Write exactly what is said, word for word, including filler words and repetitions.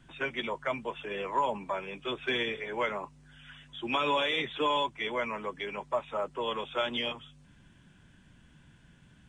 hacer que los campos se rompan. Entonces, eh, bueno, sumado a eso, que bueno, lo que nos pasa todos los años,